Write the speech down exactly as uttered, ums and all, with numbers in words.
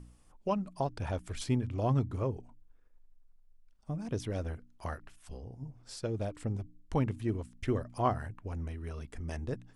One ought to have foreseen it long ago. Well, that is rather artful, so that from the point of view of pure art one may really commend it.